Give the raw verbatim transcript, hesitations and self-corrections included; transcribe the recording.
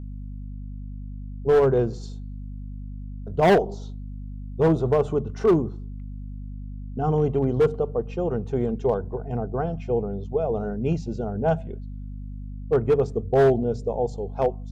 Lord, as adults, those of us with the truth, not only do we lift up our children to you and to our and our grandchildren as well, and our nieces and our nephews, Lord, give us the boldness to also help